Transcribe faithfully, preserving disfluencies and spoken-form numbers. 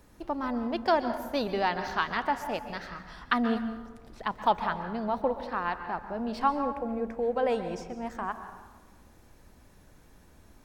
ที่ประมาณไม่เกินสี่เดือนนะคะน่าจะเสร็จนะคะอันนี้สอบถามนิดนึงว่าคุณลูกชาร์ตแบบว่ามีช่อง YouTube YouTube อะไรอย่างงี้ใช่ไหมคะ